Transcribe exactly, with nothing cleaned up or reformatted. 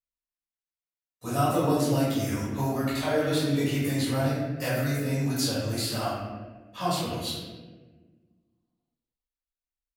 Without the ones like you, who work tirelessly to keep things running, everything would suddenly stop. Hospitals,